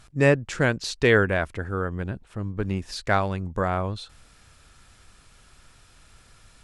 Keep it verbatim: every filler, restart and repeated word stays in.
Ned Trent stared after her a minute from beneath scowling brows.